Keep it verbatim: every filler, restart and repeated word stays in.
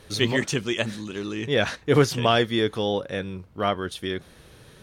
figuratively my, and literally. Yeah, it was yeah. my vehicle and Robert's vehicle.